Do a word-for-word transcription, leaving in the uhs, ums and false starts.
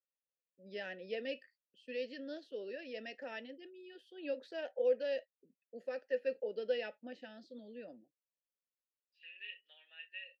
Yani, yemek süreci nasıl oluyor? Yemekhanede mi yiyorsun yoksa orada ufak tefek odada yapma şansın oluyor mu? Şimdi normalde